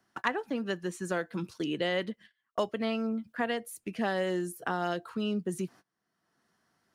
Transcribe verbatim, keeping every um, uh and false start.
I don't think that this is our completed opening credits because uh, Queen Busy